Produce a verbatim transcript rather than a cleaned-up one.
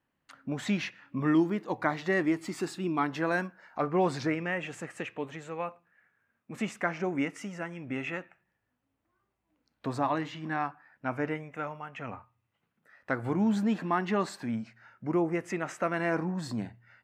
Musíš mluvit o každé věci se svým manželem, aby bylo zřejmé, že se chceš podřizovat. Musíš s každou věcí za ním běžet. To záleží na, na vedení tvého manžela. Tak v různých manželstvích budou věci nastavené různě.